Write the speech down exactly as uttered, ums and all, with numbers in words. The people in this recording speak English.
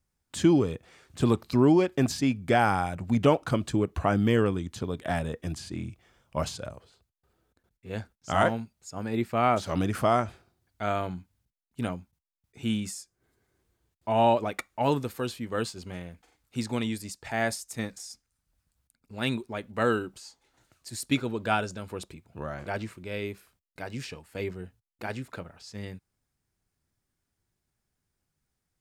to it to look through it and see God, we don't come to it primarily to look at it and see ourselves. Yeah. Psalm, All right. Psalm eighty-five. Psalm eighty-five. Um, you know, he's all like all of the first few verses, man, he's going to use these past tense language, like verbs, to speak of what God has done for his people. Right. God, you forgave. God, you showed favor. God, you've covered our sin.